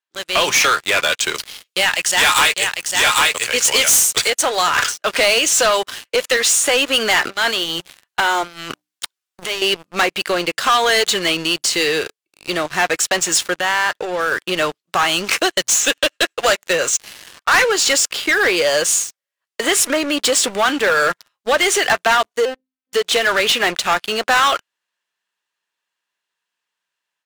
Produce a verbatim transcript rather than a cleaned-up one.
living. Oh, sure. Yeah, that too. Yeah, exactly. Yeah, I, yeah exactly. Yeah, I, okay, it's, well, it's, yeah. it's a lot. Okay. So if they're saving that money, um, they might be going to college and they need to, you know, have expenses for that, or, you know, buying goods like this. I was just curious. This made me just wonder, what is it about the, the generation I'm talking about